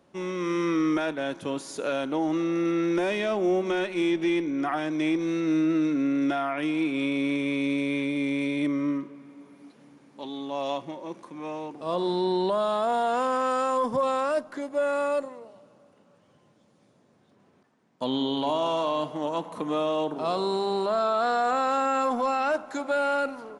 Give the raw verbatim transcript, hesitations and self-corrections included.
ثم لتسألن يومئذ عن النعيم. الله أكبر الله أكبر الله أكبر الله أكبر.